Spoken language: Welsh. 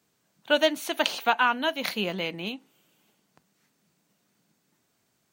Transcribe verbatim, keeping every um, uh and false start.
Roedd e'n sefyllfa anodd i chi eleni.